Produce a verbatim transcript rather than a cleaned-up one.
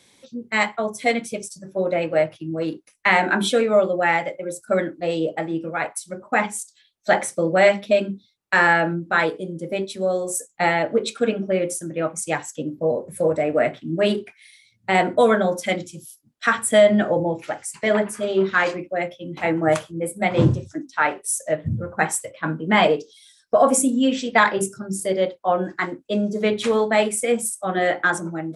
At alternatives to the four-day working week. Um, I'm sure you're all aware that there is currently a legal right to request flexible working um, by individuals, uh, which could include somebody obviously asking for the four-day working week, um, or an alternative pattern or more flexibility, hybrid working, home working. There's many different types of requests that can be made. But obviously, usually that is considered on an individual basis, on a as and when